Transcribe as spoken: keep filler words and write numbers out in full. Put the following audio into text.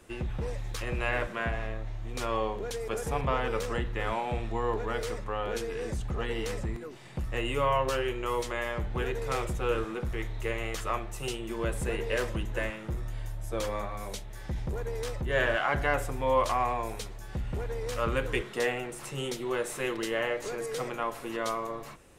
And that, man, you know, for somebody to break their own world record, bro, it's, it's crazy. And you already know, man, when it comes to the Olympic Games, I'm Team U S A everything. So, um, yeah, I got some more um, Olympic Games Team U S A reactions coming out for y'all.